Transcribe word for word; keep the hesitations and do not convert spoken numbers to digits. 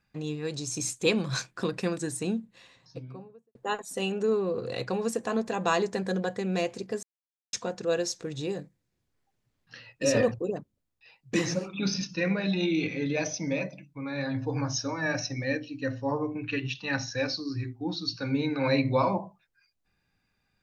Nível de sistema, coloquemos assim, é Sim. como você está sendo, é como você está no trabalho tentando bater métricas vinte e quatro horas por dia. Isso é É, loucura. pensando que o sistema ele, ele é assimétrico, né? A informação é assimétrica, a forma com que a gente tem acesso aos recursos também não é igual.